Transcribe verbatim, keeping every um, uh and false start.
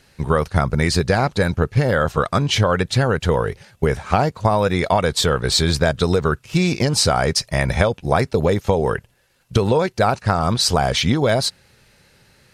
Growth companies adapt and prepare for uncharted territory with high-quality audit services that deliver key insights and help light the way forward. Deloitte.com slash U S